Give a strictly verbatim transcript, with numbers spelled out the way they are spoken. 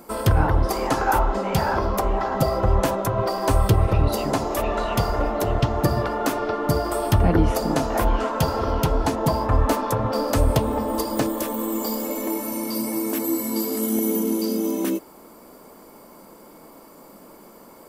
fusion, talisman.